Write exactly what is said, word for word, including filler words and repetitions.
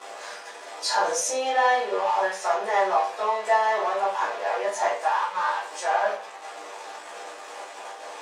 陳師咧要去粉嶺樂東街揾個朋友一齊打麻雀。